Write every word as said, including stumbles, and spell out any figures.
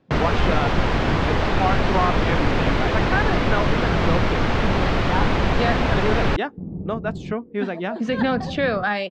Russia just hard drop everything. I kind of felt it like joking. Yeah. Yeah. Yeah. No, that's true. He was like, yeah. He's like, no, it's true. I